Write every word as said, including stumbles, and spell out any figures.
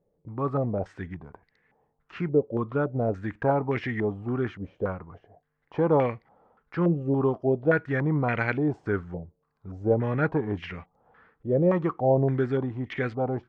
بازم بستگی داره کی به قدرت نزدیکتر باشه یا زورش بیشتر باشه. چرا؟ چون زور و قدرت یعنی مرحله سوم، ضمانت اجرا. یعنی اگه قانون بذاری هیچ کس براش